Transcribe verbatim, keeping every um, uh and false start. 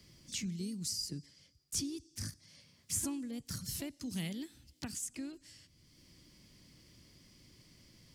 intitulé ou ce titre semble être fait pour elle parce que